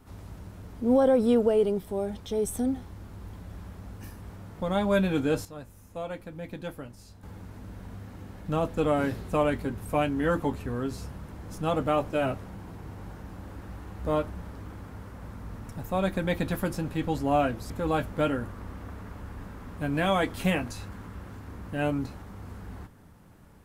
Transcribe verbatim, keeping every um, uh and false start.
What are you waiting for, Jason? When I went into this, I thought I could make a difference. Not that I thought I could find miracle cures. It's not about that. But I thought I could make a difference in people's lives, make their life better. And now I can't. And